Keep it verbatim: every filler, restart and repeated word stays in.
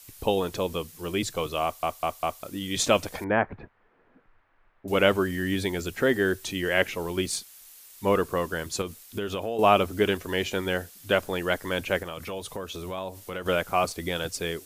pull until the release goes off, off, off, off. You still have to connect whatever you're using as a trigger to your actual release motor program. So there's a whole lot of good information in there. Definitely recommend checking out Joel's course as well. Whatever that costs, again, I'd say